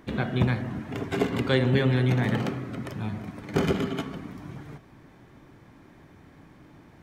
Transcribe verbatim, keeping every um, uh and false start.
đặt như này, cây nó nghiêng ra như này đây.